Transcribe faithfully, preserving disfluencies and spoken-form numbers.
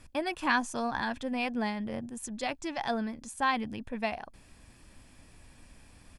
In the castle, after they had landed, the subjective element decidedly prevailed.